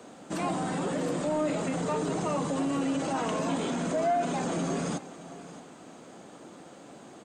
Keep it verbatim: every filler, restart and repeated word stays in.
ごい、せっかくさ、こんなにさ、